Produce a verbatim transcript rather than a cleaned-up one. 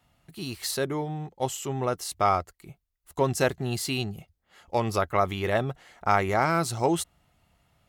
Takých sedm, osm let zpátky, v koncertní síni. On za klavírem a já s host...